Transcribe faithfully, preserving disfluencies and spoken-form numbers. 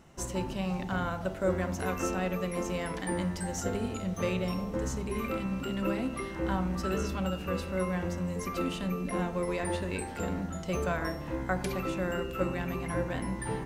Taking uh, the programs outside of the museum and into the city, invading the city in, in a way. Um, so this is one of the first programs in the institution uh, where we actually can take our architecture, programming, and urban